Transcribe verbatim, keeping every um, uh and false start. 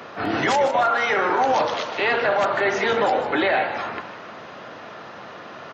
Ёбаный рот этого казино, блядь.